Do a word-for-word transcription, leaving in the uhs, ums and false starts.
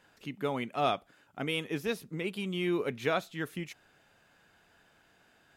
keep going up. I mean, is this making you adjust your future?